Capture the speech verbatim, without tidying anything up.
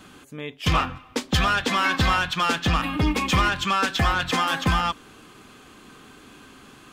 Чма, чма, чма, чма, чма, чма, чма, чма, чма, чма, чма.